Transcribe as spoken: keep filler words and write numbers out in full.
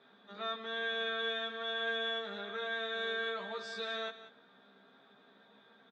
غم مهر حسین